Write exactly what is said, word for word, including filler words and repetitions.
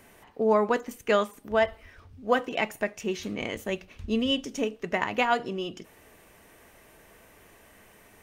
or what the skills, what, what the expectation is. Like, you need to take the bag out, you need to